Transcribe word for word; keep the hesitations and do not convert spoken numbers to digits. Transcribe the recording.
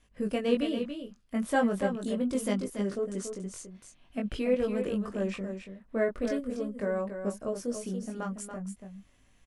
Who can they be? And some of them even descended a little distance, and peered over the enclosure, where a pretty little girl was also seen amongst them.